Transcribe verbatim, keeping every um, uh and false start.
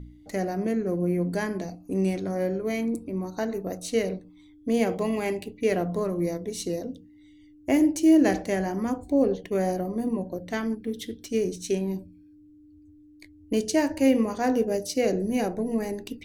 telo me lobo Uganda ing'e loyo lweny i mwaka aluf achiel mia abong'wen ki piero aboro wi abicel, en tie latela mapol twero me moko tam ducu tie i chinge. Ni chake i mwaka aluf achiel mia abong'wen ki